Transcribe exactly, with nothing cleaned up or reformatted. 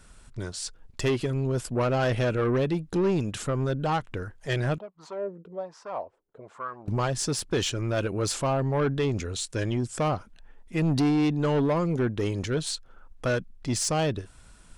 taken with what I had already gleaned from the doctor, and had observed myself, confirmed my suspicion that it was far more dangerous than you thought. Indeed, no longer dangerous, but decided.